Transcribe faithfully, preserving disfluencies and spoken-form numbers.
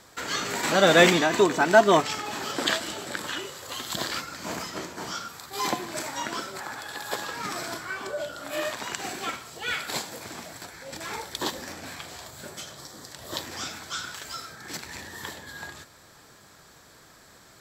Đất ở đây mình đã trộn sẵn đất rồi.